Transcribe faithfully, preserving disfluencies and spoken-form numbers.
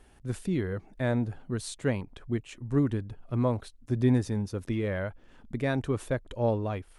The fear and restraint which brooded amongst the denizens of the air began to affect all life.